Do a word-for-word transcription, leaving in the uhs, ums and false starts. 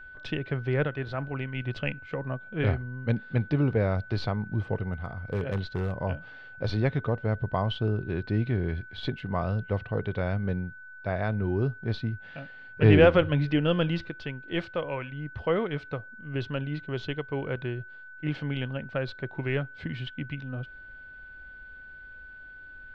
til at kan være der. Det er det samme problem i E D tre, sjovt nok. Ja, øhm. men, men det vil være det samme udfordring, man har øh, ja. alle steder. Og, ja. Altså, jeg kan godt være på bagsædet. Det er ikke sindssygt meget lofthøjde, der er, men der er noget, vil jeg sige. Ja. Men det er i hvert fald, man kan sige, det er jo noget, man lige skal tænke efter og lige prøve efter, hvis man lige skal være sikker på, at øh, hele familien rent faktisk skal kunne være fysisk i bilen også.